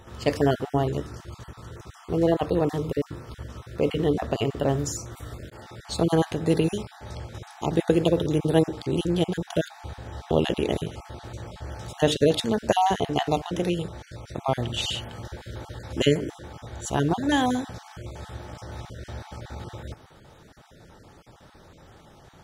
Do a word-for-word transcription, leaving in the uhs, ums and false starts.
check sa natin wallet. May nila na one hundred. Pwede na na pang entrance. So, na natin diri. Abi pag na ko linya ng truck. Wala di ay. Diretso na ta. And na natin diri. Sa barge. Then, sama na.